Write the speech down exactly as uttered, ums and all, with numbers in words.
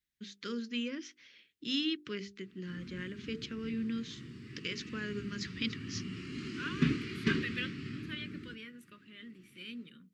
dos días y pues de la, ya a la fecha voy unos tres cuadros más o menos. Ah, qué suerte, pero no sabía que podías escoger el diseño.